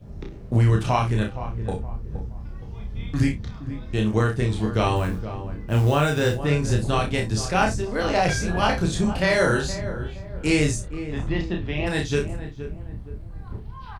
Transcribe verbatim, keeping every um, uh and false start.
we were talking about and where things were going. And one of the things that's not getting discussed, and really I see why, because who cares, is the disadvantage of